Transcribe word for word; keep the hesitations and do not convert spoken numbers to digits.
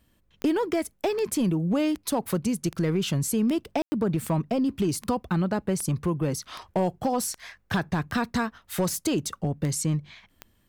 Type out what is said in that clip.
e no get anything wey talk for dis declaration say make anybody from any place stop another person progress or cause katakata for state or person.